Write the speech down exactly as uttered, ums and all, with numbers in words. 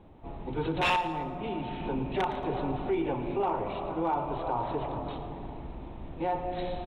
It was a time when peace and justice and freedom flourished throughout the star systems. Yet,